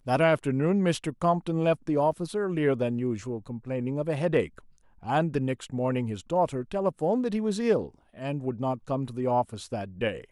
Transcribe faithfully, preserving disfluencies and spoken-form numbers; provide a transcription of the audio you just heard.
That afternoon, Mister Compton left the office earlier than usual, complaining of a headache, and the next morning his daughter telephoned that he was ill and would not come to the office that day.